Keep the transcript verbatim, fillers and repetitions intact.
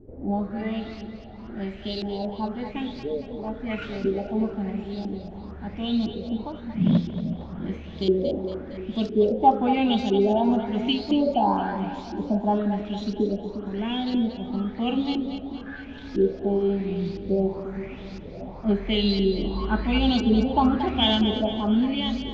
Mostly este, la conversación, gracias a la comunicación a todos nuestros hijos, este, porque este apoyo nos ayudará a nuestros hijos a comprar nuestros útiles escolares, nuestros uniformes, este, pues, este, el apoyo nos significa mucho para nuestra familia.